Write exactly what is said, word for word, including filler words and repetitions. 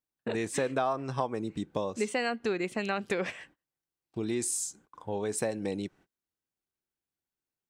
They sent down how many people? They sent down two. They sent down two. Police always send many.